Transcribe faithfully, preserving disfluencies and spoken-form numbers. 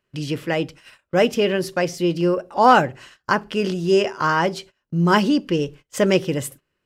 DJ flight right here on spice radio. और आपके लिए आज माही पे समय की रस्म